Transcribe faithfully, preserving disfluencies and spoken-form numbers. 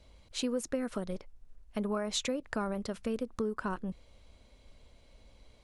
She was barefooted, and wore a straight garment of faded blue cotton.